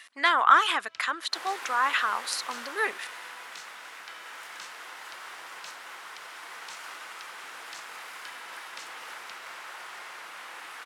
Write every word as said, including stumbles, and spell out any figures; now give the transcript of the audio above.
Now I have a comfortable, dry house on the roof.